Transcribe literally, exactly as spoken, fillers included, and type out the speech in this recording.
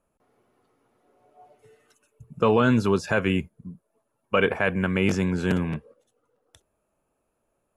The lens was heavy, but it had an amazing zoom.